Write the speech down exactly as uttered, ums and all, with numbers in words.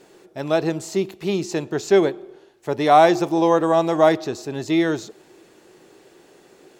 and let him seek peace and pursue it. For the eyes of the Lord are on the righteous, and his ears